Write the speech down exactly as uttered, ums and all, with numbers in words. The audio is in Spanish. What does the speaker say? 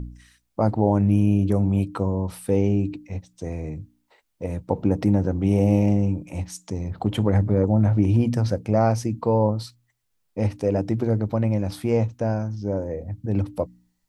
Bad Bunny, John Mico, Fake, este, eh, pop latina también, este, escucho por ejemplo algunas viejitas, o sea, clásicos, este, la típica que ponen en las fiestas, o sea, de, de los papás.